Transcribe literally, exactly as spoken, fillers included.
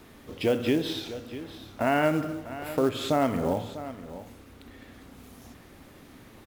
Judges and First Samuel